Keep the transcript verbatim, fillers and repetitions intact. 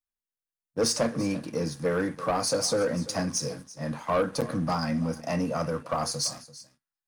This technique is very processor intensive and hard to combine with any other processing.